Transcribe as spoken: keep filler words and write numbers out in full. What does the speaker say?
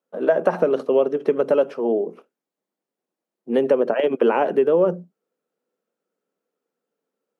لا، تحت الاختبار دي بتبقى ثلاث شهور، ان انت متعين بالعقد دوت.